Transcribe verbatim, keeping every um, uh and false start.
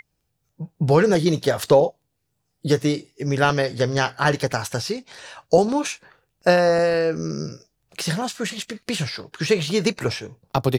μπορεί να γίνει και αυτό, γιατί μιλάμε για μια άλλη κατάσταση, όμως ε, ξεχνάς ποιους έχεις πίσω σου, ποιους έχεις δίπλο σου. Από τη